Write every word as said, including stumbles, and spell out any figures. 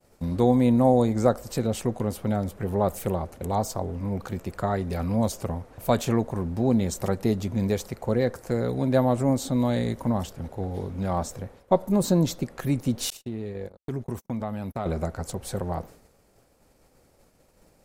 În două mii nouă exact aceleași lucruri îmi spuneam despre Vlad Filat. Lasă-l, nu-l critica, idea noastră, face lucruri bune, strategic, gândește corect. Unde am ajuns noi cunoaștem cu dumneavoastră. Fapt, nu sunt niște critici, lucruri fundamentale, dacă ați observat.